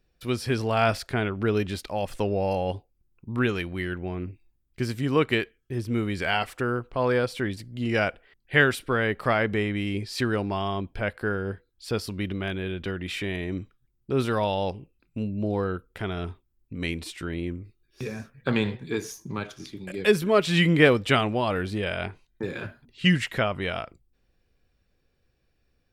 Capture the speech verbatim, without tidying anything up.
was his last kind of really just off the wall, really weird one. Because if you look at his movies after Polyester, he's, you got Hairspray, Cry Baby, Serial Mom, Pecker, Cecil B. Demented, A Dirty Shame. Those are all more kind of mainstream. Yeah. I mean, as much as you can get. As much as you can get with John Waters, yeah. Yeah. Huge caveat.